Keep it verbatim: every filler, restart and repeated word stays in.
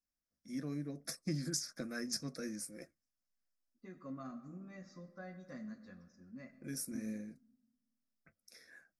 いろいろっていうしかない状態ですね。っていうかまあ、文明相対みたいになっちゃいますよね。ですね。